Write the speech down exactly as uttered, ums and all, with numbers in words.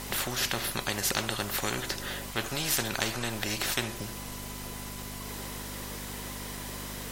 den Fußstapfen eines anderen folgt, wird nie seinen eigenen Weg finden.